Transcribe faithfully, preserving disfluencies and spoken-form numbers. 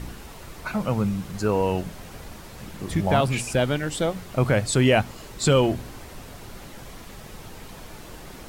I don't know when Zillow two thousand seven launched. Or so. Okay, so yeah. So